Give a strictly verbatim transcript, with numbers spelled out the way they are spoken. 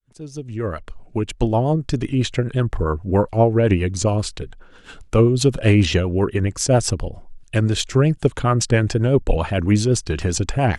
provinces of Europe, which belonged to the Eastern Emperor, were already exhausted. Those of Asia were inaccessible, and the strength of Constantinople had resisted his attack.